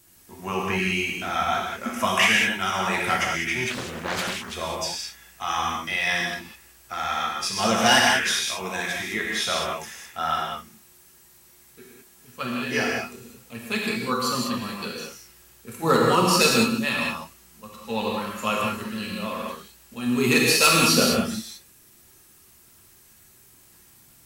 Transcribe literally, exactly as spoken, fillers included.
will be uh, a function not only of contributions, but of investment results, um, and uh, some other factors over the next few years. So, um, if I may, yeah. I think it works something like this. If we're at one seventh now, let's call it around five hundred million dollars. When we hit seven sevenths,